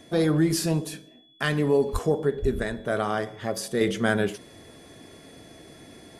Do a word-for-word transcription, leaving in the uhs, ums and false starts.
A recent annual corporate event that I have stage managed.